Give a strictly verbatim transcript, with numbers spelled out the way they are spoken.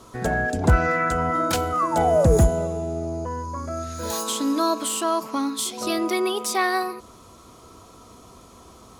承诺不说谎，誓言对你讲。